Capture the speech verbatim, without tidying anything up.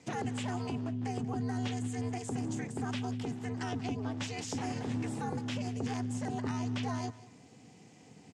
Trying to tell me, but they will not listen. They say tricks off a kiss and I'm a magician. Cause I'm a kid, yeah, till I die.